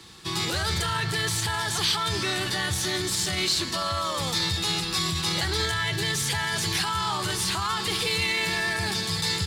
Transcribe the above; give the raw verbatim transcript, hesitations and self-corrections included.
Well, darkness has a hunger that's insatiable, and lightness has a call that's hard to hear.